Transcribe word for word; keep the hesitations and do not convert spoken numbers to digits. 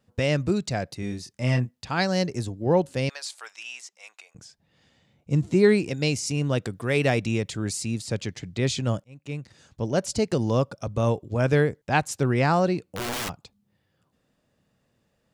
bamboo tattoos, and Thailand is world famous for these inkings. In theory, it may seem like a great idea to receive such a traditional inking, but let's take a look about whether that's the reality or not.